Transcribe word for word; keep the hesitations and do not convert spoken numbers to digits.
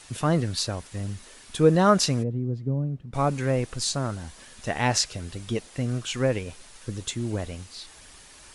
confined himself then to announcing that he was going to Padre Passanha to ask him to get things ready for the two weddings.